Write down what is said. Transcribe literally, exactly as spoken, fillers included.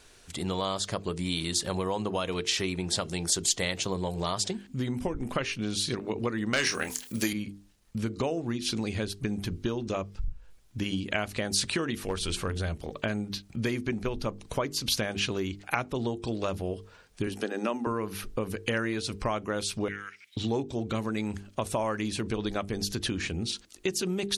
in the last couple of years, and we're on the way to achieving something substantial and long-lasting? The important question is, you know, what, what are you measuring? The the goal recently has been to build up the Afghan security forces, for example, and they've been built up quite substantially at the local level. There's been a number of, of areas of progress where local governing authorities are building up institutions. It's a mixed